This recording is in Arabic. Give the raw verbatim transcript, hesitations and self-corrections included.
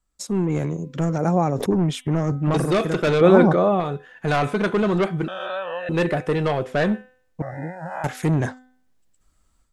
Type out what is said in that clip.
اصلا يعني بنقعد على القهوه على طول، مش بنقعد مره بالظبط، كده خلي بالك. اه. اه احنا على فكره كل ما نروح بن... نرجع تاني نقعد، فاهم. عارفيننا.